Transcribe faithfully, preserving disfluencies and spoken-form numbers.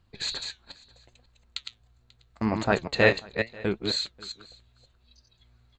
I'm gonna take my test. Oops.